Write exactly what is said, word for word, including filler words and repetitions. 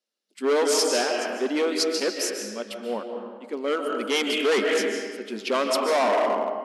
Drills, stats, videos, tips, and much more. You can learn from the game's greats, such as John Sproul,